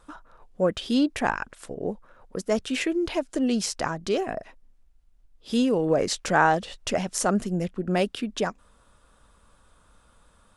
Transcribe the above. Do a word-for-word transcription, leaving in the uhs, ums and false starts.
What he tried for was that you shouldn't have the least idea. He always tried to have something that would make you jump.